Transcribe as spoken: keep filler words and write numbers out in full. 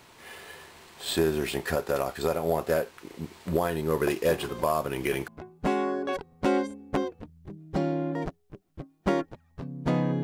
scissors and cut that off, because I don't want that winding over the edge of the bobbin and getting